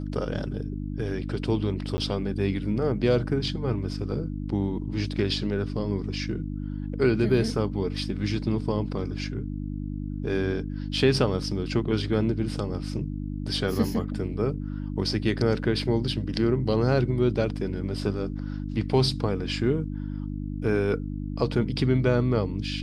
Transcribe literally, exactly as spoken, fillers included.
Hatta yani e, kötü oluyorum sosyal medyaya girdiğimde ama bir arkadaşım var mesela. Bu vücut geliştirmeyle falan uğraşıyor. Öyle Hı de bir hı. hesabı var işte vücudunu falan paylaşıyor. E, şey sanarsın böyle çok özgüvenli biri sanarsın dışarıdan baktığında. Oysa ki yakın arkadaşım olduğu için biliyorum bana her gün böyle dert yanıyor. Mesela bir post paylaşıyor. E, atıyorum iki bin beğenme almış.